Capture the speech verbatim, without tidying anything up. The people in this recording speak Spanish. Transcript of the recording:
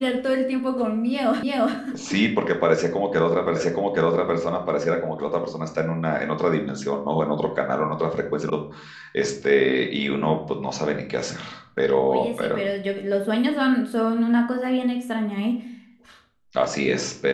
todo el tiempo con miedo, miedo. Sí, porque parecía como que la otra, parecía como que la otra persona, pareciera como que la otra persona está en una, en otra dimensión, ¿no? O en otro canal o en otra frecuencia, este, y uno pues no sabe ni qué hacer, pero, Oye, sí, pero pero yo, los sueños son, son una cosa bien extraña, ¿eh? así es,